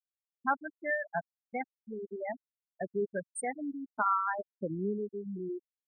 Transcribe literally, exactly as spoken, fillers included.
publisher of Step Media, a group of seventy-five community news